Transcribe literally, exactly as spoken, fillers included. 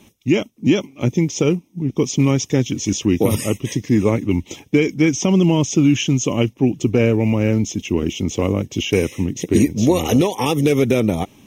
Yep, yep, I think so. We've got some nice gadgets this week. Well, I, I particularly like them. They're, they're, some of them are solutions that I've brought to bear on my own situation, so I like to share from experience. Well, no, I've never done that.